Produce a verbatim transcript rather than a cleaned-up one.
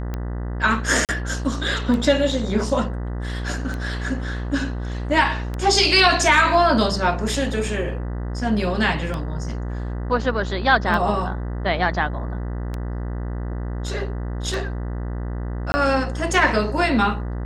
啊，我真的是疑惑。对呀，它是一个要加工的东西吧？不是，就是像牛奶这种东西。不是不是要加工的，哦、对，要加工的。这这，呃，它价格贵吗？